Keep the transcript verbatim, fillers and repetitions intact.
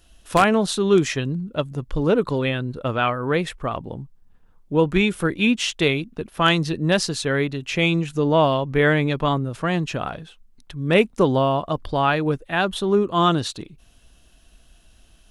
final solution of the political end of our race problem will be for each state that finds it necessary to change the law bearing upon the franchise to make the law apply with absolute honesty